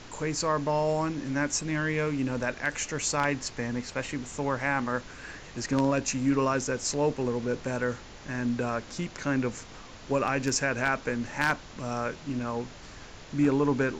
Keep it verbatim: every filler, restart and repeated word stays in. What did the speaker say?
Quasar Ball in, in that scenario, you know, that extra side spin, especially with Thor Hammer, is going to let you utilize that slope a little bit better and uh, keep kind of what I just had happen, hap, uh, you know, be a little bit